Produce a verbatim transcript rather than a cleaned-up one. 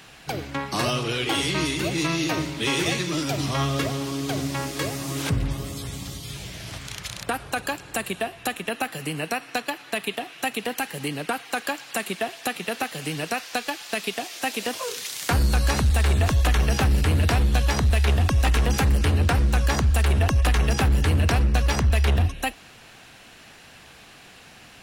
आवडी प्रेम तत्तक तकिट तकिट तकदिन तत्तक तकिट तकिट तकदिन तत्तक तकिट तकिट तकदिन तत्तक तकिट तकिट तत्तक तकिट तकिट तकदिन तत्तक तकिट तकिट तकदिन तत्तक तकिट तकिट तकदिन तत्तक तकिट तक